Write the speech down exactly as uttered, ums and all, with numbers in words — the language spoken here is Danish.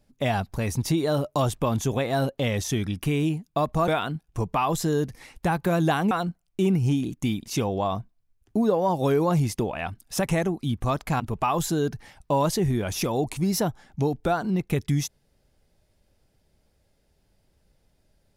er præsenteret og sponsoreret af Circle K og børn på bagsædet, der gør lange en hel del sjovere. Udover røverhistorier, så kan du i podcast på bagsædet også høre sjove quizzer, hvor børnene kan dyste